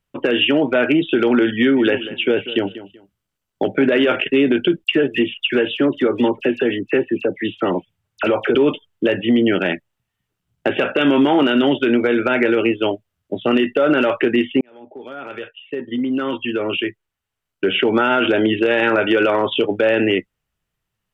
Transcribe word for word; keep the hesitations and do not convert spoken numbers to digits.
contagion varie selon le lieu ou la situation. On peut d'ailleurs créer de toutes pièces des situations qui augmenteraient sa vitesse et sa puissance, alors que d'autres la diminueraient. À certains moments, on annonce de nouvelles vagues à l'horizon. On s'en étonne alors que des signes avant-coureurs avertissaient de l'imminence du danger. Le chômage, la misère, la violence urbaine et